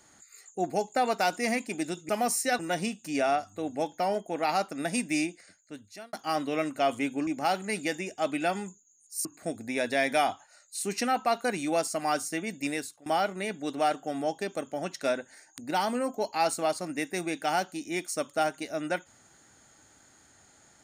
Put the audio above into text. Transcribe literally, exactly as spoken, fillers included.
उपभोक्ता बताते हैं कि विद्युत समस्या नहीं किया तो उपभोक्ताओं को राहत नहीं दी तो जन आंदोलन का बिगुल विभाग ने यदि अविलंब फूंक दिया जाएगा। सूचना पाकर युवा समाज सेवी दिनेश कुमार ने बुधवार को मौके पर पहुंचकर ग्रामीणों को आश्वासन देते हुए कहा कि एक सप्ताह के अंदर